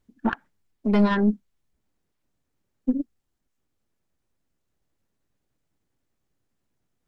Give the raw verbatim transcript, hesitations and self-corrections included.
Nah, dengan